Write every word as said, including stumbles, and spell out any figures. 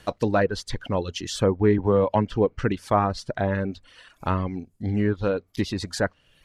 up the latest technology. So we were onto it pretty fast and um, knew that this is exactly